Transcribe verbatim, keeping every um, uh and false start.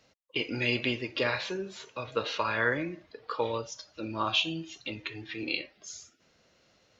It may be the gases of the firing that caused the Martians inconvenience.